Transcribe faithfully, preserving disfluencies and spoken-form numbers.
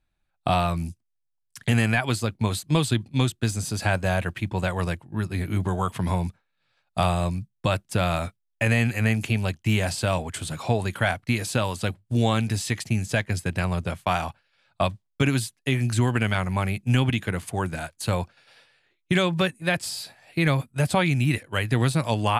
Um, and then that was like most, mostly most businesses had that, or people that were like really uber work from home. Um, but, uh, and then, and then came like D S L, which was like, holy crap, D S L is like one to sixteen seconds to download that file. Uh, but it was an exorbitant amount of money. Nobody could afford that. So, you know, but that's, you know, that's all you needed, right? There wasn't a lot